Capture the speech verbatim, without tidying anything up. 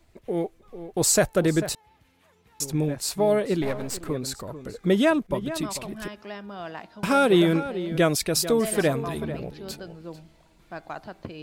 och, och, och sätta det betyg motsvarar elevens kunskaper med hjälp av betygskriterier. Det här är ju en ganska stor förändring mot